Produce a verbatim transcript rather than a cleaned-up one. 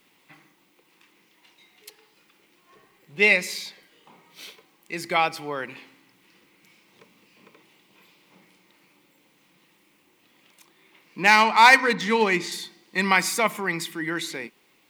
This is God's word. Now I rejoice in my sufferings for your sake,